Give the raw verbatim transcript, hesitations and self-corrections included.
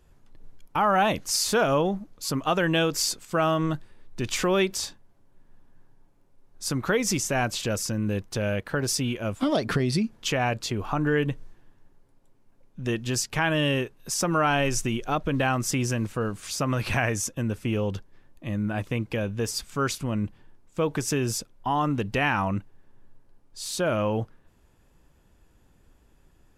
All right, so some other notes from Detroit. Some crazy stats, Justin, that uh, courtesy of I like crazy Chad two hundred that just kind of summarize the up and down season for, for some of the guys in the field. And I think uh, this first one focuses on the down. So